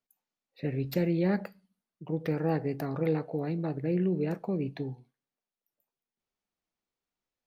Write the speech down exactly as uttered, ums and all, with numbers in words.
Zerbitzariak, routerrak eta horrelako hainbat gailu beharko ditugu.